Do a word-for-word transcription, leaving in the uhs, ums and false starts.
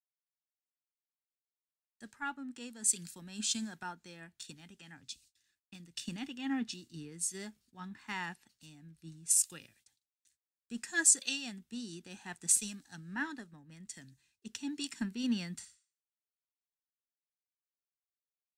The problem gave us information about their kinetic energy. And the kinetic energy is one half mv squared. Because A and B, they have the same amount of momentum, it can be convenient